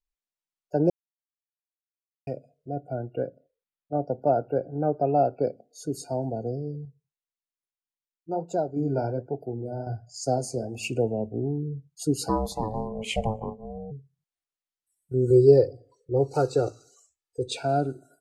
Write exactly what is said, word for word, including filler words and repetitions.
တနေ့နတ်ဖန်အတွက်နောက်တစ်ပတ်အတွက်နောက်တစ်လအတွက်ဆုဆောင်းပါတယ်နောက်ကျပြီးလာတဲ့ပုဂ္ဂိုလ်များစားစရာမရှိတော့ပါဘူးဆုဆောင်းစရာမရှိတော့ပါဘူးလူတွေရဲ့လောဘကြောင့်တခြား